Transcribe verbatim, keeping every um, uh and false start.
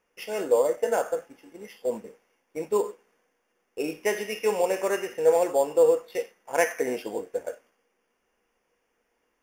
সঙ্গে লড়াইতে না আপনার কিছু জিনিস কমবে। কিন্তু এইটা যদি কেউ মনে করে যে সিনেমা হল বন্ধ হচ্ছে, আর একটা জিনিসও বলতে হয়,